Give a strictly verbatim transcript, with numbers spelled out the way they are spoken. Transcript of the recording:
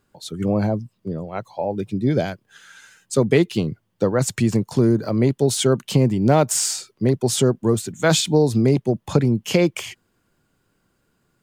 So if you don't want to have, you know, alcohol, they can do that. So baking, the recipes include a maple syrup candy nuts, maple syrup roasted vegetables, maple pudding cake,